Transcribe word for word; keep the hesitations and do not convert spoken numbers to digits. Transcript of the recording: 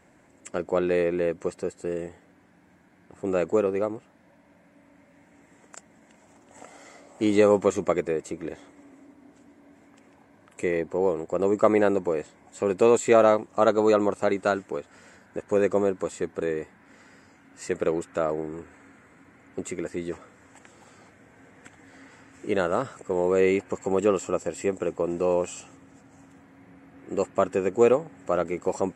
al cual le, le he puesto este funda de cuero, digamos. Y llevo pues su paquete de chicles. Que pues bueno, cuando voy caminando pues, sobre todo si ahora, ahora que voy a almorzar y tal, pues después de comer pues siempre, siempre gusta un, un chiclecillo. Y nada, como veis, pues como yo lo suelo hacer siempre, con dos, dos partes de cuero para que coja un